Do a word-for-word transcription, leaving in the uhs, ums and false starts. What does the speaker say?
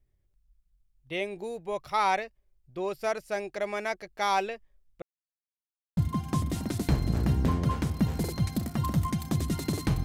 dengue बोखार दोसर सङ्क्रमणक काल